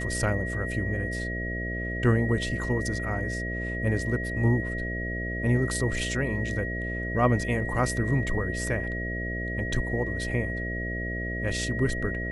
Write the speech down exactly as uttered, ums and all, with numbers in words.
was silent for a few minutes, during which he closed his eyes and his lips moved, and he looked so strange that Robin's aunt crossed the room to where he sat and took hold of his hand. As she whispered,